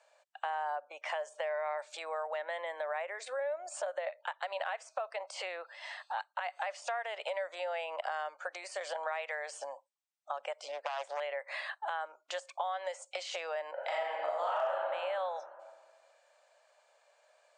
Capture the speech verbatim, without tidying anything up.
uh, because there are fewer women in the writers' rooms. So that, I mean, I've spoken to, uh, I, I've started interviewing um, producers and writers, and I'll get to you guys later, um, just on this issue, and, and a lot of the male